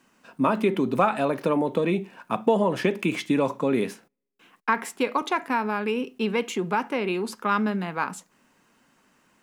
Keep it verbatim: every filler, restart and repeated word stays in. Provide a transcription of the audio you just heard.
Máte tu dva elektromotory a pohon všetkých štyroch kolies. Ak ste očakávali i väčšiu batériu, sklameme vás.